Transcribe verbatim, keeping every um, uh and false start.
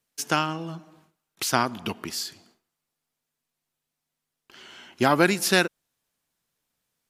přestal psát dopisy. Já velice